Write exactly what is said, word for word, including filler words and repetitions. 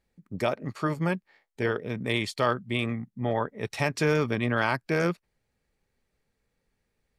gut improvement. They're, they start being more attentive and interactive.